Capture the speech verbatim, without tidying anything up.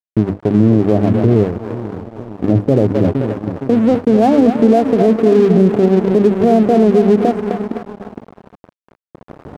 premier voir un peu euh, l'install à voilà. Exactement, et puis là c'est vrai que donc, euh, pour découvrir un peu nos végétales,